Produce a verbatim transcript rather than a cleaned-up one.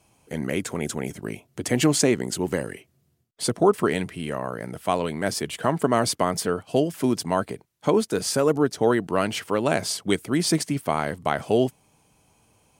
in May twenty twenty-three. Potential savings will vary. Support for N P R and the following message come from our sponsor, Whole Foods Market. Host a celebratory brunch for less with three sixty-five by Whole Foods.